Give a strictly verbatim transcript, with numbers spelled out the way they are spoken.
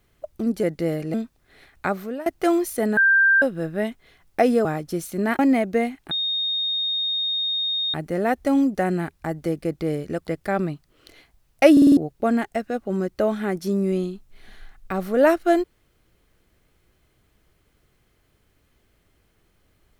Ŋuɖeɖe le avu la te ŋu sena ƒe ʋeʋẽ eye wòa dzesi na nɛ be adela te ŋu dana ade geɖe le ɖeka me eye wòkpɔna eƒe ƒometɔwo hã dzi nyuie. Avu la ƒe